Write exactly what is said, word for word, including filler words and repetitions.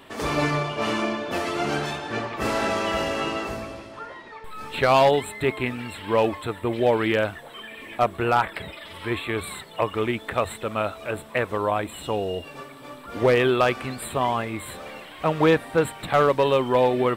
Charles Dickens wrote of the warrior, "A black, vicious, ugly customer as ever I saw, whale-like in size, and with as terrible a row of